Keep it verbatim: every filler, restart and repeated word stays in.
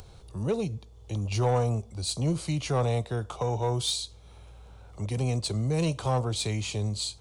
I'm really enjoying this new feature on Anchor, co-hosts. I'm getting into many conversations